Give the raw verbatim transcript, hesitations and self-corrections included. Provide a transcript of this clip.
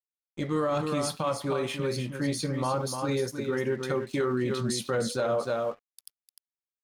Ibaraki's population is increasing modestly as the greater Tokyo region spreads out.